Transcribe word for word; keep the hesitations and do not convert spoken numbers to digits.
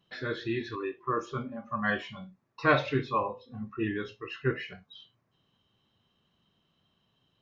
Access easily person information, test results, and previous prescriptions.